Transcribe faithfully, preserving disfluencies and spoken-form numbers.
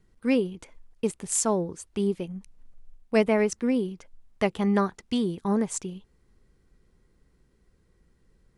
Greed is the soul's thieving. Where there is greed, there cannot be honesty.